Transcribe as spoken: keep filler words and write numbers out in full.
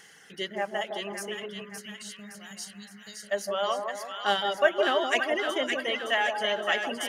We did have that game saving as well. Uh, but, you know, I kind of tend to think that uh, the Vikings